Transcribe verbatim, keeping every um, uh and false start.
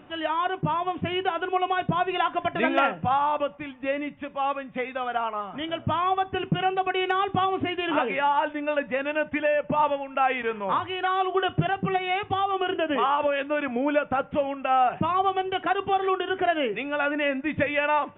யாரும் பாவம் செய்து அதன் மூலமாய் பாவிகளாக்கப்பட்டதல்ல. பாவத்தில் ஜனிச்சு பாவம் செய்தவராണ്. நீங்கள் பாவத்தில் பிறந்தபடியினால் பாவம் செய்தீர்கள். ஆகையால் നിങ്ങളുടെ ജനനത്തിലേ പാപം ഉണ്ടായിരുന്നു. ആகையால் உங்களுடைய பிறப்பிலேயே பாவம் இருந்தது. പാപം എന്നൊരു മൂല തത്വമുണ്ട്. പാപം എന്ന കരുപ്പൊരുൾ ഉണ്ട് இருக்கிறது. നിങ്ങൾ അതിനെ എന്ത് ചെയ്യണം?